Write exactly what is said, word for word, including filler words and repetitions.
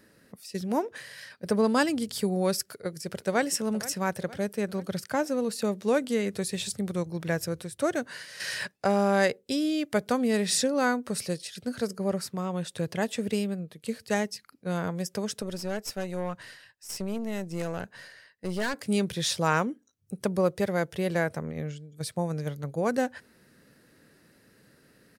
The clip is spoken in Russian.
В седьмом это был маленький киоск, где продавались эл эм-активаторы. Про это я долго рассказывала у себя в блоге, и, то есть я сейчас не буду углубляться в эту историю. И потом я решила после очередных разговоров с мамой, что я трачу время на таких дядь, вместо того, чтобы развивать свое семейное дело. Я к ним пришла. Это было первое апреля, там, восьмого, наверное, года.